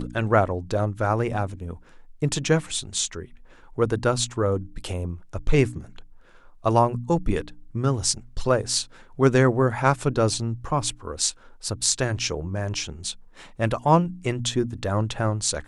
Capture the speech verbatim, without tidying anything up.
and rattled down Valley Avenue into Jefferson Street, where the dust road became a pavement, along Opiate Millicent Place, where there were half a dozen prosperous, substantial mansions, and on into the downtown section